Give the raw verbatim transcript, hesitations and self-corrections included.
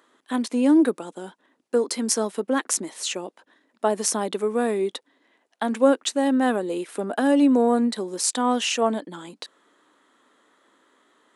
and the younger brother built himself a blacksmith's shop by the side of a road, and worked there merrily from early morn till the stars shone at night.